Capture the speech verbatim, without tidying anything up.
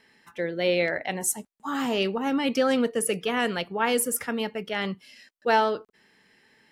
after layer. And it's like, why? Why am I dealing with this again? Like, why is this coming up again? Well,